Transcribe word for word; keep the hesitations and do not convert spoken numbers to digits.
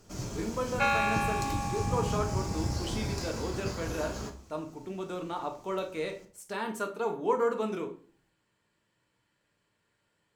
Wimbledon finals ಅಲ್ಲಿ ಗೆಲ್ಲೋ shot ಹೊಡೆದು ಖುಷಿಲಿದ್ದ Roger Federer ತಮ್ಮ ಕುಟುಂಬದವ್ರನ್ನ ಅಪ್ಕೊಳ್ಳಕ್ಕೆ ಸ್ಟ್ಯಾಂಡ್ಸ್ ಹತ್ರ ಓಡೋಡ್ ಬಂದ್ರು.